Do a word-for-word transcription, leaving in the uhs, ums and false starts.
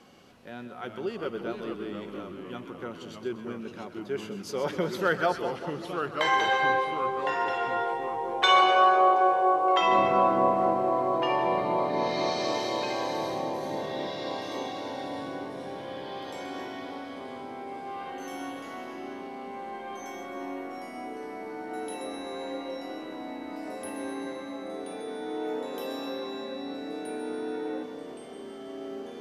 And I believe evidently the um, young percussionists did win the competition, so it was very helpful. It was very helpful. It was very helpful.